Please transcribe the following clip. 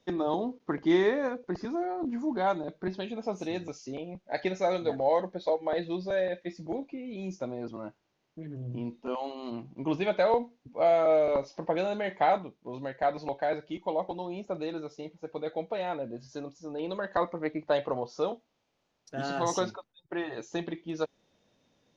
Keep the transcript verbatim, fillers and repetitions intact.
não, porque precisa divulgar, né? Principalmente nessas redes, Sim. assim. Aqui na cidade onde eu moro, o pessoal mais usa é Facebook e Insta mesmo, né? Uhum. Então, inclusive até o, as propagandas do mercado, os mercados locais aqui colocam no Insta deles, assim, pra você poder acompanhar, né? Você não precisa nem ir no mercado pra ver o que tá em promoção. Isso ah, foi uma sim. coisa que eu sempre, sempre quis